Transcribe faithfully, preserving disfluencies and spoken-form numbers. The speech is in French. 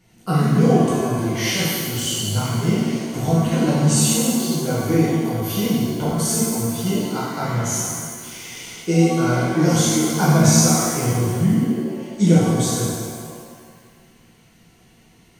un autre des chefs de son armée pour remplir la mission qu'il avait confiée, il pensait confier à Amasa. Et euh, lorsque Amasa est revenu, il a constaté